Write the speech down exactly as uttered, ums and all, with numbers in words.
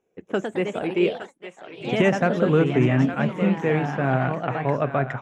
It's just this idea. Yes, absolutely. And I think there is a, a whole, like a